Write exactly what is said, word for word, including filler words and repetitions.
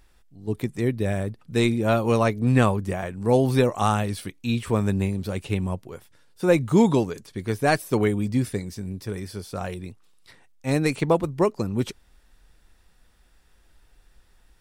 look at their dad. They uh, were like, no, Dad, rolls their eyes for each one of the names I came up with. So they Googled it because that's the way we do things in today's society. And they came up with Brooklyn, which